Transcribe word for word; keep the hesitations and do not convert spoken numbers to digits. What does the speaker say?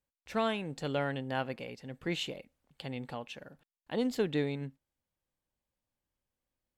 trying to learn and navigate and appreciate Kenyan culture, and in so doing,